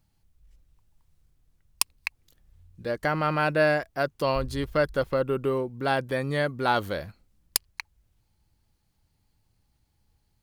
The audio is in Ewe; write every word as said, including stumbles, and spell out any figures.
Ɖeka mama ɖe etɔ̃ dzi ƒe teƒeɖoɖo blade nye blave.